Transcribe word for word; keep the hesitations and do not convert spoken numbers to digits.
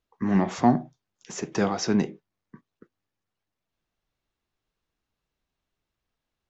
Mon enfant, sept heures a sonné.